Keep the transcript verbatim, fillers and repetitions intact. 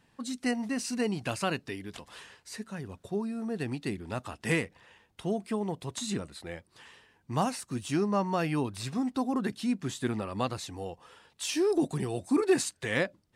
時点ですでに出されていると、世界はこういう目で見ている中で、東京の都知事がですね、マスクじゅうまんまいを自分のところでキープしてるならまだしも中国に送るですって。